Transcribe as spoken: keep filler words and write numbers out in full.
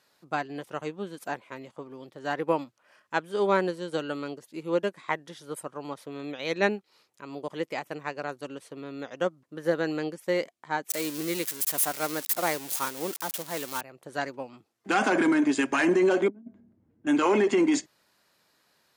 ባልነት ረኺቡ ዝጸንሐን ይኽብሉ እንተዛሪቦም ኣብዚ እዋን እዚ ዘሎ መንግስቲ ህወደግ ሓድሽ ዝፈርሞ ስምምዕ የለን ኣብ መንጎ ክልቲአተን ሃገራት ዘሎ ስምምዕ ዶብ ብዘበን መንግስቲ ሃጸይ ምኒልክ ዝተፈረመ ጥራይ ምዃኑ እውን ኣቶ ሃይለማርያም ተዛሪቦም That agreement is a binding agreement and the only thing is